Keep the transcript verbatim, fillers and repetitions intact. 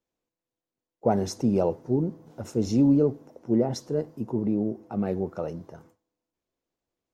Quan estigui al punt, afegiu-hi el pollastre i cobriu-ho amb aigua calenta.